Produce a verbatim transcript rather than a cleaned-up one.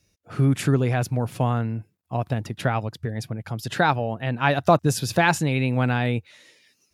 who truly has more fun, authentic travel experience when it comes to travel. And I, I thought this was fascinating when I